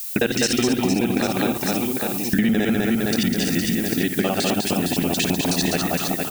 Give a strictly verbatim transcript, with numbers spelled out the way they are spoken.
Lui-même